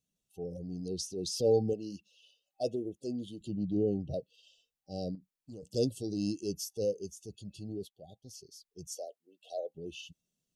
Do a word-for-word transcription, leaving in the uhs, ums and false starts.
for. I mean, there's there's so many other things you could be doing, but um, you know, thankfully, it's the it's the continuous practices. It's that recalibration